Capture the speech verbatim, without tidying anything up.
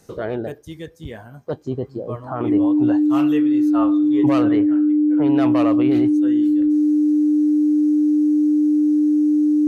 ਪਤਾ ਨਹੀਂ ਕੱਚੀ ਕੱਚੀ ਆ ਹਨਾ ਕੱਚੀ ਕੱਚੀ ਆ ਖਾਣ ਦੇ ਬਹੁਤ ਲੈ ਖਾਣ ਲਈ ਵੀ ਸਾਫ ਸੁਥਰੀ ਬਲ ਦੇ ਇੰਨਾ ਬਾਲਾ ਬਈ ਜੀ ਸਹੀ